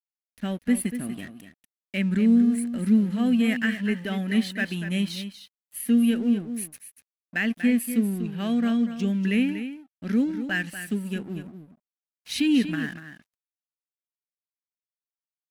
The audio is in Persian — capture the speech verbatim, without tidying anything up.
تا بستاید. امروز روح‌های اهل دانش و بینش سوی اوست، بلکه سوی‌ها را جمله رو بر سوی او. شیرمرد